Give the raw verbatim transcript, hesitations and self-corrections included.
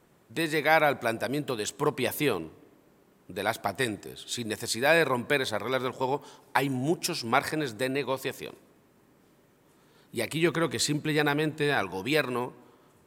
de llegar al planteamiento de expropiación de las patentes, sin necesidad de romper esas reglas del juego, hay muchos márgenes de negociación. Y aquí yo creo que simple y llanamente al Gobierno